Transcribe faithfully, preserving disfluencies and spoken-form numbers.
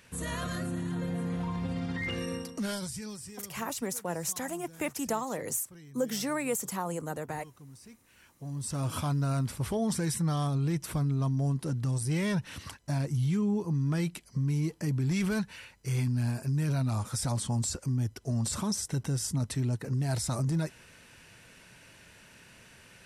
Cashmere sweater starting at fifty dollars. Luxurious Italian leather bag. Ons uh, gaan uh, vervolgens luister na 'n lied van Lamont Dozier, uh, You Make Me a Believer, en uh, net daarna gesels ons met ons gas. Dit is natuurlijk Nersa Andina.